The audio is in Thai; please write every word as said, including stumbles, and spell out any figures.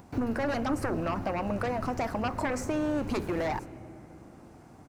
มึงก็เรียนต้องสูงเนาะแต่ว่ามึงก็ยังเข้าใจคำว่าโคซี่ผิดอยู่เลยอะ